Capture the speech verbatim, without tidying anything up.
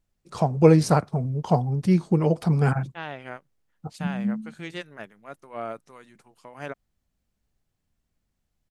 ของบริษัทของของที่คุณโอ๊คทำงานใช่ครับอืใช่ครับก็คือมเช่นหมายถึงว่าตัวตัว YouTube เขาให้เรา